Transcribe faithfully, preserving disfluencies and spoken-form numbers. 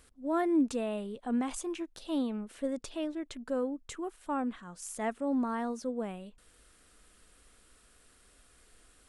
One day a messenger came for the tailor to go to a farmhouse several miles away.